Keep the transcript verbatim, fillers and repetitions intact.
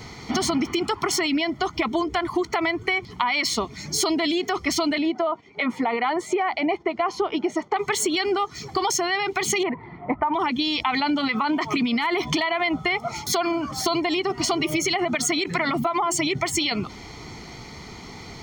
Estos son distintos procedimientos que apuntan justamente a eso. Son delitos que son delitos en flagrancia en este caso y que se están persiguiendo como se deben perseguir. Estamos aquí hablando de bandas criminales, claramente. Son, son delitos que son difíciles de perseguir, pero los vamos a seguir persiguiendo.